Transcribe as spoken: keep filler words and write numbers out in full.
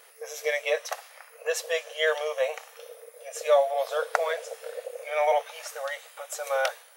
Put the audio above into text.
This is going to get this big gear moving. You can see all the little dirt points, even a little piece there where you can put some uh,